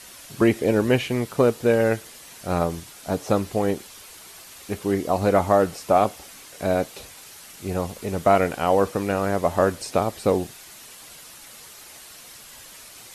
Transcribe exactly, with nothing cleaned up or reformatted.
brief intermission clip there. Um, at some point, if we, I'll hit a hard stop at, you know, in about an hour from now I have a hard stop, so